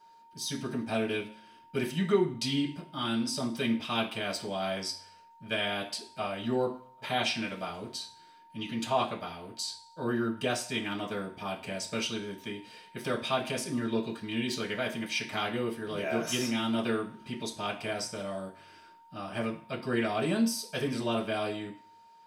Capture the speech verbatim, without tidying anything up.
is super competitive. But if you go deep on something podcast-wise that uh, you're passionate about and you can talk about, or you're guesting on other podcasts, especially if, the, if there are podcasts in your local community. So like if I think of Chicago, if you're like yes. getting on other people's podcasts that are uh, have a, a great audience, I think there's a lot of value